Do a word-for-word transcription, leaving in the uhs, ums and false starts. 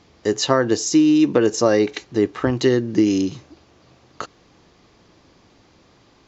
it's hard to see, but it's like they printed the